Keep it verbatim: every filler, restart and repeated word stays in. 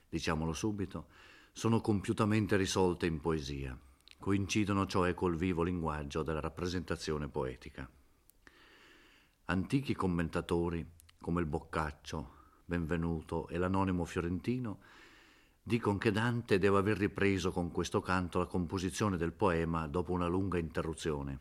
diciamolo subito, sono compiutamente risolte in poesia, coincidono cioè col vivo linguaggio della rappresentazione poetica. Antichi commentatori, come il Boccaccio, Benvenuto e l'anonimo fiorentino, dicono che Dante deve aver ripreso con questo canto la composizione del poema dopo una lunga interruzione,